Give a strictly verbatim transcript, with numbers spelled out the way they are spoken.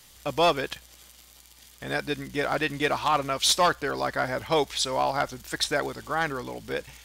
above it, and that didn't get I didn't get a hot enough start there like I had hoped, so I'll have to fix that with a grinder a little bit.